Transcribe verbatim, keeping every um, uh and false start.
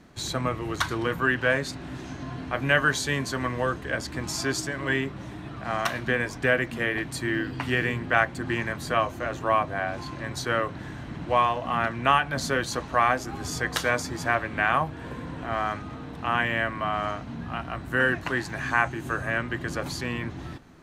Some of it was delivery based. I've never seen someone work as consistently uh, and been as dedicated to getting back to being himself as Rob has. And so while I'm not necessarily surprised at the success he's having now, um, I am uh, I'm very pleased and happy for him, because I've seen